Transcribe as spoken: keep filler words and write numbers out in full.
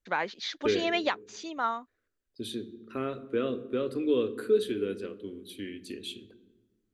是吧？是不是因为氧对对对，气吗？就是它不要不要通过科学的角度去解释的。